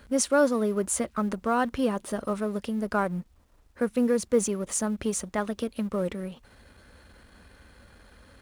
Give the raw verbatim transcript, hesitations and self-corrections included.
Miss Rosalie would sit on the broad piazza overlooking the garden, her fingers busy with some piece of delicate embroidery.